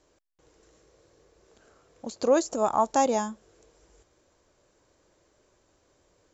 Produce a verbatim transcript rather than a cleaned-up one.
устройство алтаря